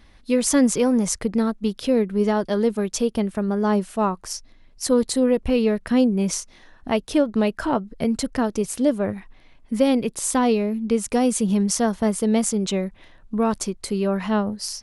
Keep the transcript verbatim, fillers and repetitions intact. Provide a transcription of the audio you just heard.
Your son's illness could not be cured without a liver taken from a live fox. So to repay your kindness, I killed my cub and took out its liver. Then its sire, disguising himself as a messenger, brought it to your house.